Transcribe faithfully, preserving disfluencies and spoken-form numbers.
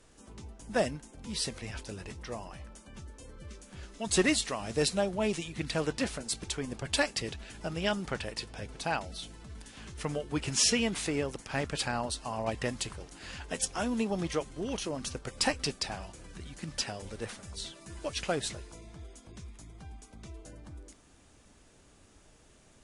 Then you simply have to let it dry. Once it is dry, there's no way that you can tell the difference between the protected and the unprotected paper towels. From what we can see and feel, the paper towels are identical. It's only when we drop water onto the protected towel that you can tell the difference. Watch closely.